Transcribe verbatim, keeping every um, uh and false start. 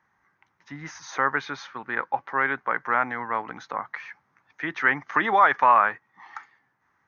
These services will be operated by brand new rolling stock, featuring free Wi-Fi.